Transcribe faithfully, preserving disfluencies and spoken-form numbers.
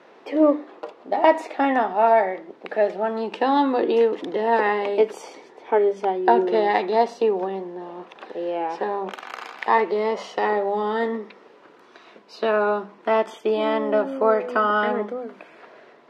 Two. That's kind of hard, because when you kill him but you die... It's hard to decide. Okay, win. I guess you win, though. Yeah. So, I guess I won. So, that's the end of Forton.